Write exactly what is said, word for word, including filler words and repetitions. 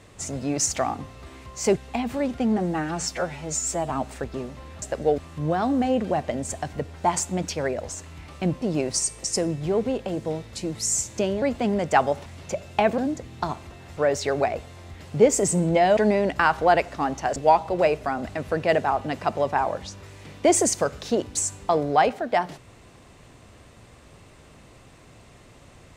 It's you strong. So everything the Master has set out for you is that will well-made weapons of the best materials and use, so you'll be able to stand everything the devil to ever up throws your way. This is no afternoon athletic contest walk away from and forget about in a couple of hours. This is for keeps, a life or death